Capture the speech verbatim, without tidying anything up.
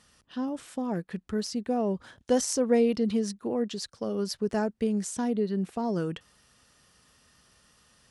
How far could Percy go, thus arrayed in his gorgeous clothes, without being sighted and followed?